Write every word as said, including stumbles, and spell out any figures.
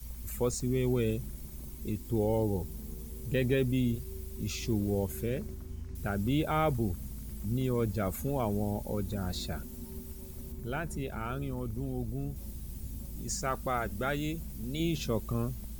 ìfọ́síwẹ́wẹ́ ètò ọrọ̀ gẹ́gẹ́ bí ìṣòwò ọ̀fẹ́ tàbí ààbò ní ọjà fún àwọn ọjà àṣà. Láti àárín ọdún ogún, ìsapá àgbáyé ní ìṣọ̀kan